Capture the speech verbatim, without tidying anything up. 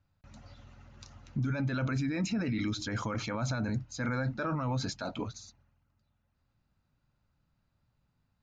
Durante la presidencia del ilustre Jorge Basadre se redactaron nuevos estatutos.